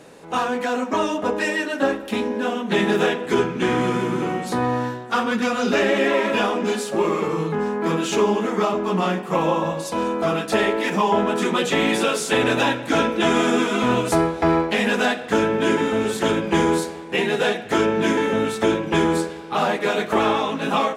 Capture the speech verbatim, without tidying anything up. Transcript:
I gotta robe up into that kingdom, into that good news. I'm gonna lay down this world, gonna shoulder up on my cross, gonna take it home to my Jesus, into that good news, into that good news, good news, into that good news, good news. I got a crown and heart.